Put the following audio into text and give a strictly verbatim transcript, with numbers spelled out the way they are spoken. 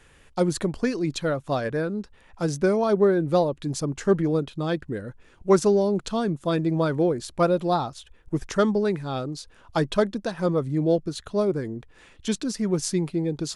I was completely terrified and, as though I were enveloped in some turbulent nightmare, was a long time finding my voice, but at last, with trembling hands, I tugged at the hem of Eumolpus' clothing, just as he was sinking into